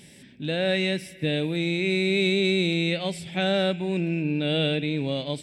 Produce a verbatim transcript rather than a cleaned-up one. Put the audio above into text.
لا يستوي أصحاب النار وأصحاب